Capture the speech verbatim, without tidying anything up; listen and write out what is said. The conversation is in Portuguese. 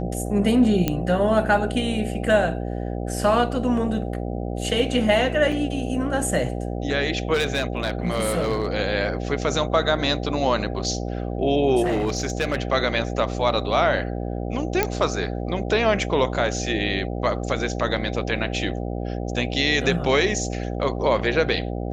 Entendi. Então acaba que fica só todo mundo cheio de regra e, e não dá certo. E aí, por exemplo, né, como eu, eu é, fui fazer um pagamento no ônibus, o, o sistema de pagamento está fora do ar, não tem o que fazer, não tem onde colocar esse, fazer esse pagamento alternativo. Você tem que depois, ó, veja bem,